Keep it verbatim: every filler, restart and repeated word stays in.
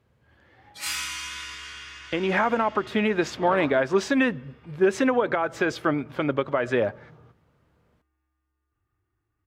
And you have an opportunity this morning, guys. Listen to listen to what God says from, from the book of Isaiah.